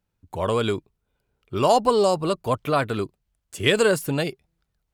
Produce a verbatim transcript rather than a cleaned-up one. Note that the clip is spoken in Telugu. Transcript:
గొడవలు, లోపల్లోపల కొట్లాటలు చీదరేస్తున్నాయి.